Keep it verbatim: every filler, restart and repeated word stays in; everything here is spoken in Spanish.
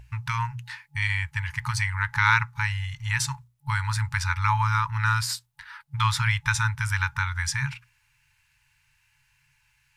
eh, tener que conseguir una carpa y, y eso. Podemos empezar la boda unas dos horitas antes del atardecer.